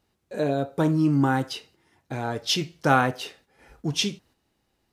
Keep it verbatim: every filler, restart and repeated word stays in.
э, понимать, э, читать, учить